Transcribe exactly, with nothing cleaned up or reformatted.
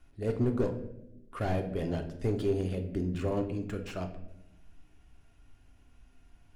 "Let me go," cried Bernard, thinking he had been drawn into a trap.